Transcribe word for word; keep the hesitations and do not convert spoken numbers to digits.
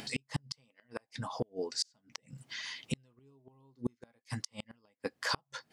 a container that can hold something. In the real world, we've got a container like a cup